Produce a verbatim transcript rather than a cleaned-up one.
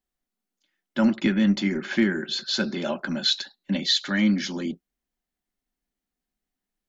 "Don't give in to your fears," said the alchemist, in a strangely